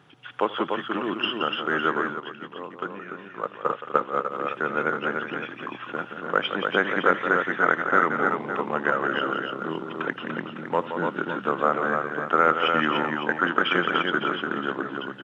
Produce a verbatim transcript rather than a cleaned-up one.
Sposób i klucz naszej rewolucji, bo to nie jest łatwa sprawa z trenerem męskich. Właśnie te chyba cechy charakteru mu pomagały, że był taki mocny, zdecydowany, potrafił jakoś właśnie rzeczy do siebie dowodzić.